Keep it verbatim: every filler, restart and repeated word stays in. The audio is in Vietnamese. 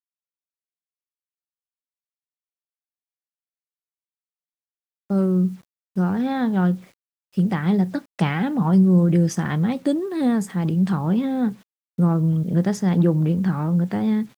Ừ, rồi ha, rồi hiện tại là tất cả mọi người đều xài máy tính ha, xài điện thoại ha, rồi người ta xài dùng điện thoại, người ta